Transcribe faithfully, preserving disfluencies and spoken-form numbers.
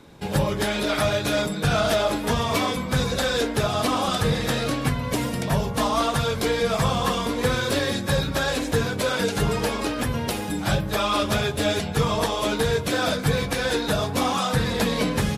فوق العلم لفهم مثل الدرارين وطار فيهم يريد المجد بعزوم حتى غدا الدولة في كل طارين